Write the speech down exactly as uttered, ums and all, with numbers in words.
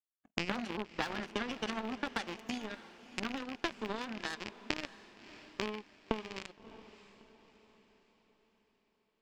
No me gusta, bueno, se ve que tenemos gustos parecidos, no me gusta su onda, ¿viste? Este...